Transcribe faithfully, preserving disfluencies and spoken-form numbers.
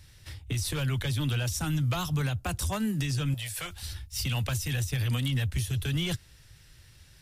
Et ce, à l'occasion de la Sainte Barbe, la patronne des hommes du feu. Si l'an passé, la cérémonie n'a pu se tenir,